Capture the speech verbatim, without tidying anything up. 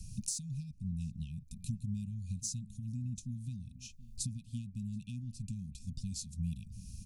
It so happened that night that Cucumetto had sent Carlini to a village, so that he had been unable to go to the place of meeting.